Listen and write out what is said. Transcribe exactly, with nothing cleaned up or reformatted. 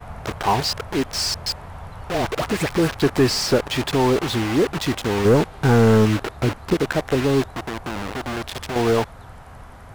the past. It's yeah, I think I posted this uh, tutorial. It was a written tutorial, and I did a couple of those tutorial